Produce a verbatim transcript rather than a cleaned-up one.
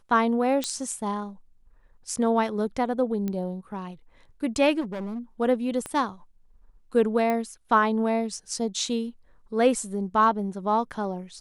Fine wares to sell. Snow White looked out of the window and cried, "Good day, good woman, what have you to sell?" "Good wares, fine wares," said she, "laces and bobbins of all colors,